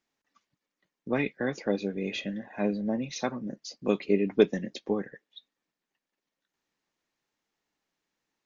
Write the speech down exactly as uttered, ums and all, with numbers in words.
White Earth Reservation has many settlements located within its borders.